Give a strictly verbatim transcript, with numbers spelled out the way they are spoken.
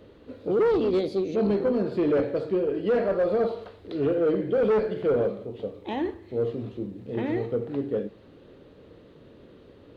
Oui, c'est... Non, mais comment c'est l'air? Parce que hier à Bazas, j'ai eu deux heures différentes pour ça. Hein? Pour la soum-soum. Et hein? Je ne sais plus lequel.